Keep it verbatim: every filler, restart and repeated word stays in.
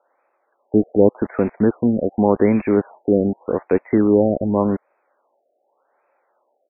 This led to transmission of more dangerous strains of bacteria among